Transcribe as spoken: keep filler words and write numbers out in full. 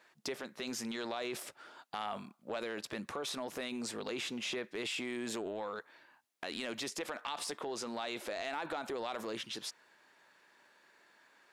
different things in your life, um, whether it's been personal things, relationship issues, or, uh, you know, just different obstacles in life. And I've gone through a lot of relationships.